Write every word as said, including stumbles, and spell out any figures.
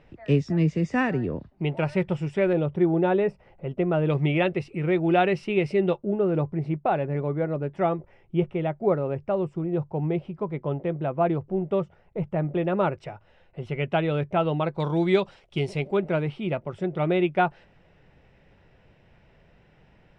es necesario. Mientras esto sucede en los tribunales, el tema de los migrantes irregulares sigue siendo uno de los principales del gobierno de Trump, y es que el acuerdo de Estados Unidos con México, que contempla varios puntos, está en plena marcha. El secretario de Estado Marco Rubio, quien se encuentra de gira por Centroamérica,